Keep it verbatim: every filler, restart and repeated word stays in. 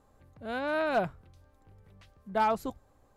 เออดาวซุก